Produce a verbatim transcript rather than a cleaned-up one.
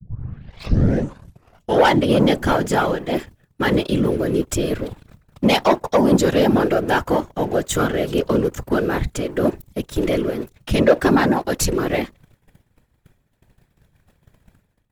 Owadgi ne kawo jaode mane iluongo ni Teru. Ne ok owinjore mondo dhako ogo chwore gi oluth kuon mar tedo e kinde lweny, kendo kamano otimore.